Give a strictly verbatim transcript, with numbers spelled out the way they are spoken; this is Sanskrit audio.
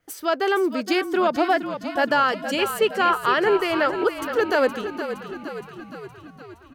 स्वदलं विजेतृ अभवत् तदा जेस्सिका आनन्देन उत्प्लुतवती।